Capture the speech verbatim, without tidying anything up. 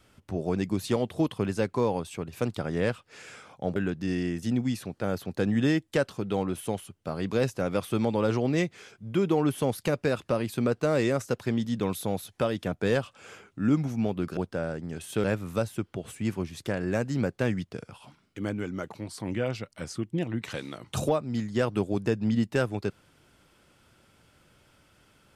pour renégocier entre autres les accords sur les fins de carrière. En vol des Inouïs sont, sont annulés, quatre dans le sens Paris-Brest et inversement dans la journée, deux dans le sens Quimper-Paris ce matin et un cet après-midi dans le sens Paris-Quimper. Le mouvement de Bretagne se lève va se poursuivre jusqu'à lundi matin huit heures. Emmanuel Macron s'engage à soutenir l'Ukraine. trois milliards d'euros d'aide militaire vont être